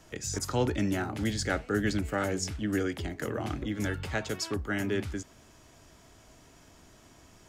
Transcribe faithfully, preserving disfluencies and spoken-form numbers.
It's called Enyao. We just got burgers and fries. You really can't go wrong. Even their ketchups were branded.